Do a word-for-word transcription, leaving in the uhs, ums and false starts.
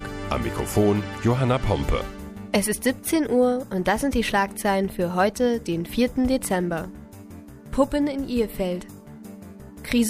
Am Mikrofon Johanna Pompe. Es ist siebzehn Uhr und das sind die Schlagzeilen für heute, den vierten Dezember. Puppen in Ihefeld. Krise